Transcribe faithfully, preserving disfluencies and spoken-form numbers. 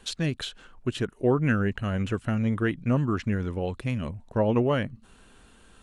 Snakes, which at ordinary times are found in great numbers near the volcano, crawled away.